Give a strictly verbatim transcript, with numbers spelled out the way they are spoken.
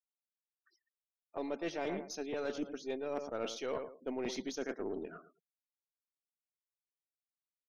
El mateix any seria elegit president de la Federació de Municipis de Catalunya.